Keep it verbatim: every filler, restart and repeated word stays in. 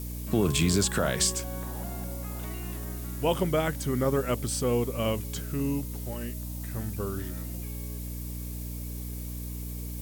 full of Jesus Christ. Welcome back to another episode of Two Point Conversion.